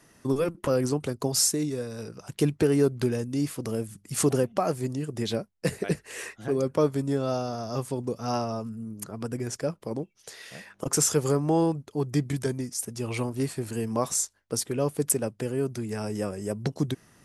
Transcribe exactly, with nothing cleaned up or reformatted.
faudrait, par exemple, un conseil euh, à quelle période de l'année il faudrait, il faudrait Ouais, pas venir déjà. ouais, Il ouais, faudrait pas venir à, à, Fort- à, à Madagascar, pardon. ouais. Donc, ça serait vraiment au début d'année, c'est-à-dire janvier, février, mars. Parce que là, en fait, c'est la période où il y a, il y a, il y a beaucoup de